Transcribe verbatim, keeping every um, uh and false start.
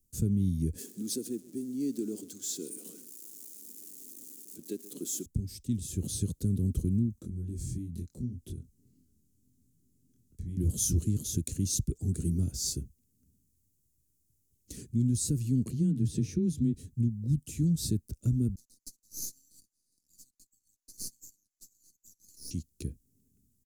famille nous avait baignés de leur douceur. Peut-être se penche-t-il sur certains d'entre nous comme les fées des contes. Puis leur sourire se crispe en grimaces. Nous ne savions rien de ces choses, mais nous goûtions cette amabilité